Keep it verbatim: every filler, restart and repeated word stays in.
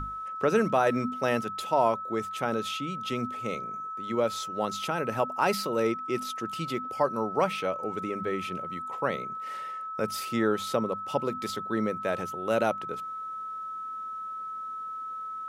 President Biden plans a talk with China's Xi Jinping. The U S wants China to help isolate its strategic partner Russia over the invasion of Ukraine. Let's hear some of the public disagreement that has led up to this.